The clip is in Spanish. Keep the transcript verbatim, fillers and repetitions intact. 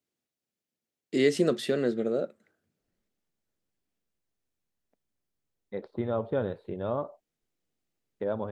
Y es sin opciones, ¿verdad? Es sin opciones, si no, quedamos